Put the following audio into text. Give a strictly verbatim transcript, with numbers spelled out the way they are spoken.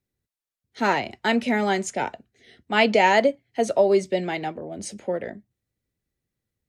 Hi, I'm Caroline Scott. My dad has always been my number one supporter.